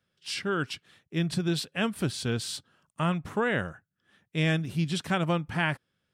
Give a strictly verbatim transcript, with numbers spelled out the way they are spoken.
church into this emphasis on prayer. And he just kind of unpacked